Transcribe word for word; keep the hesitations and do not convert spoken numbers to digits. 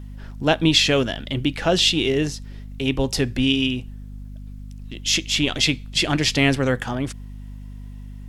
Let me show them. And because she is able to be, she she she, she understands where they're coming from.